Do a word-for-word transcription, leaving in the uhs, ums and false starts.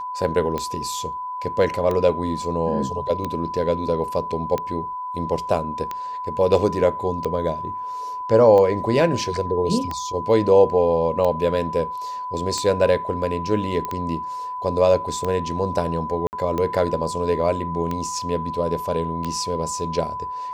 sempre con lo stesso, che poi è il cavallo da cui sono, Mm. sono caduto, l'ultima caduta che ho fatto un po' più importante, che poi dopo ti racconto magari. Però in quegli anni uscivo sempre con lo Sì? stesso, poi dopo, no, ovviamente ho smesso di andare a quel maneggio lì e quindi quando vado a questo maneggio in montagna è un po' col cavallo che capita, ma sono dei cavalli buonissimi, abituati a fare lunghissime passeggiate.